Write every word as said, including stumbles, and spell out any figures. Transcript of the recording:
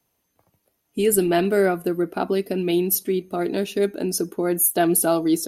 He is a member of the Republican Main Street Partnership and supports stem cell research.